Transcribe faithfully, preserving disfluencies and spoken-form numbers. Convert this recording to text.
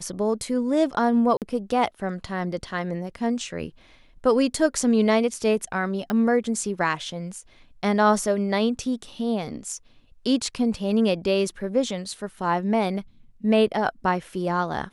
possible to live on what we could get from time to time in the country, but we took some United States Army emergency rations and also ninety cans, each containing a day's provisions for five men, made up by Fiala.